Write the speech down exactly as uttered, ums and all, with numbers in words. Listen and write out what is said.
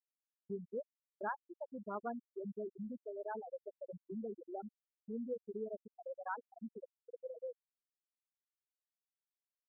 இன்று ராஷ்டிரபதி பவன் என்ற இந்தி பெயரால் அழைக்கப்படும் இந்த இல்லம் இந்திய குடியரசுத் தலைவரால் பயன்படுத்தப்படுகிறது.